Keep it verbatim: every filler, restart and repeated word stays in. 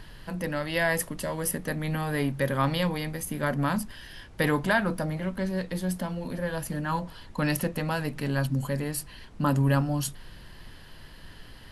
Antes no había escuchado ese término de hipergamia, voy a investigar más, pero claro, también creo que ese- eso está muy relacionado con este tema de que las mujeres maduramos